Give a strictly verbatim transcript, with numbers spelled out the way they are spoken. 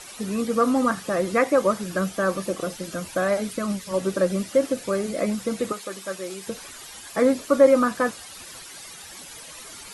Seguinte, vamos marcar. Já que eu gosto de dançar, você gosta de dançar, isso é um hobby pra gente, sempre foi, a gente sempre gostou de fazer isso. A gente poderia marcar